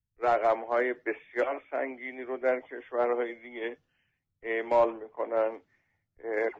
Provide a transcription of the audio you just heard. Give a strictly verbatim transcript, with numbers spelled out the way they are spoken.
رقم‌های بسیار سنگینی رو در کشورهای دیگه اعمال میکنن.